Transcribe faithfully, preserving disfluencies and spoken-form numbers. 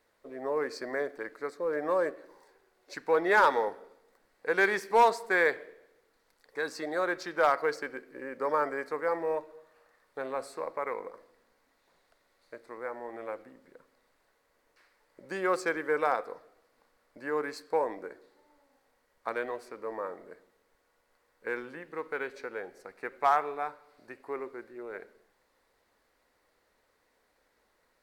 Di noi si mette, ciascuno di noi ci poniamo, e le risposte che il Signore ci dà a queste domande le troviamo nella sua parola, le troviamo nella Bibbia. Dio si è rivelato, Dio risponde alle nostre domande. È il libro per eccellenza che parla di quello che Dio è.